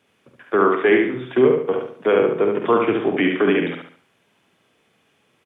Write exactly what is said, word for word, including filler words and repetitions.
there are phases to it, but the, the, the purchase will be for the